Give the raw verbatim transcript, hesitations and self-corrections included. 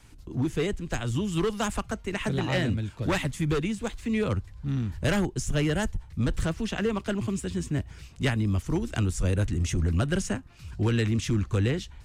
وفيات نتاع زوز رضع فقط الى حد الان الكل. واحد في باريس واحد في نيويورك. راهو الصغيرات ما تخافوش عليهم اقل من خمسطاش سنه، يعني المفروض انه الصغيرات اللي يمشيوا للمدرسه ولا اللي يمشيوا للكوليج